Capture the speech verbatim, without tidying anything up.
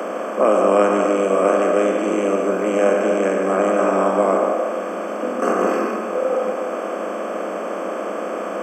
وعلى آله وآل بيته وذرياته أجمعين. أما بعد